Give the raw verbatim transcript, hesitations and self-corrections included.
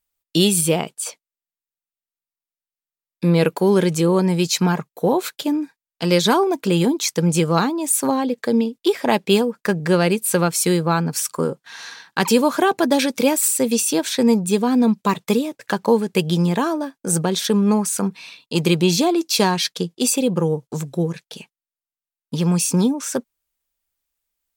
и зять. Меркул Родионович Марковкин лежал на клеенчатом диване с валиками и храпел, как говорится, во всю Ивановскую. От его храпа даже трясся висевший над диваном портрет какого-то генерала с большим носом, и дребезжали чашки и серебро в горке. Ему снился